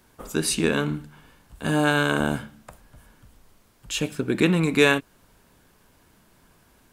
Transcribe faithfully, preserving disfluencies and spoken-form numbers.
this here in, uh, check the beginning again.